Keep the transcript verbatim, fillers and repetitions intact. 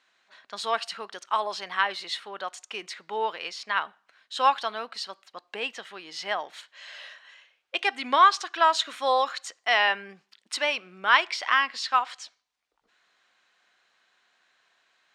Dan zorg toch ook dat alles in huis is voordat het kind geboren is. Nou, zorg dan ook eens wat, wat beter voor jezelf. Ik heb die masterclass gevolgd, um, twee mics aangeschaft.